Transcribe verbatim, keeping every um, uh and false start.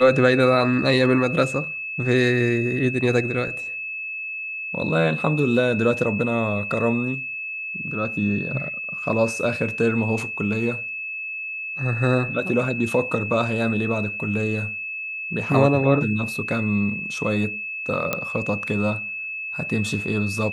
دلوقتي بعيدا عن أيام المدرسة، في إيه دنيتك دلوقتي؟ والله الحمد لله دلوقتي ربنا كرمني. دلوقتي آه، خلاص آخر ترم اهو في الكلية. أها. دلوقتي الواحد بيفكر بقى هيعمل ايه بعد الكلية. بيحاول وأنا يحط برضه لنفسه كام شوية آه، خطط كده. هتمشي في ايه بالظبط؟